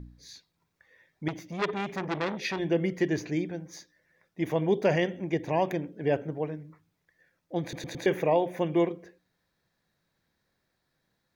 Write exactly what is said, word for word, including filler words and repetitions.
Mit dir beten die Menschen in der Mitte des Lebens, die von Mutterhänden getragen werden wollen. Und zur Frau von Lourdes,